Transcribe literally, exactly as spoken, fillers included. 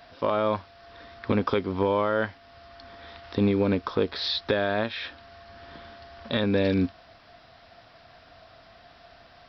file. You want to click var, then you want to click stash, and then